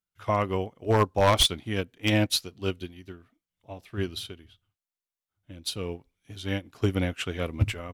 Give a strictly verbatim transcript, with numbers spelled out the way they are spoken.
Chicago or Boston. He had aunts that lived in either all three of the cities. And so his aunt in Cleveland actually had him a job